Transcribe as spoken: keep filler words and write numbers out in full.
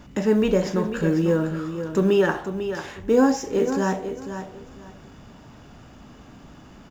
F and B there's no career to me lah to me lah because it's like it's like